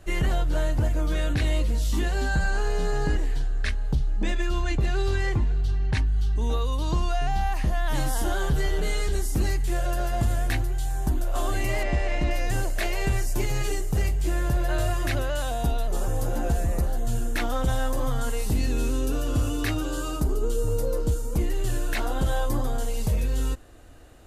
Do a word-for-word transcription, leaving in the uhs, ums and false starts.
it up like, like a real nigga should. Baby, when we do it, whoa, there's something in this liquor. Oh yeah, air's getting thicker. All I want is you. All I want is you.